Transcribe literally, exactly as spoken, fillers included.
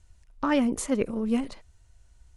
I ain't said it all yet.